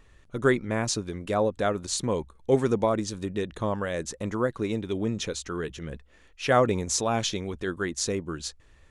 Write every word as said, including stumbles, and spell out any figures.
A great mass of them galloped out of the smoke, over the bodies of their dead comrades, and directly into the Winchester regiment, shouting and slashing with their great sabers.